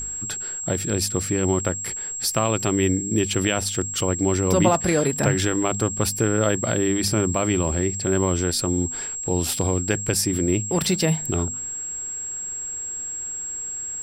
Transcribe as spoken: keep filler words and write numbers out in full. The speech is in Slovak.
aj, aj s tou firmou, tak stále tam je niečo viac, čo človek môže robiť. To bola priorita. Takže ma to aj, aj vyslovene bavilo, hej. To nebolo, že som bol z toho depresívny. Určite. No.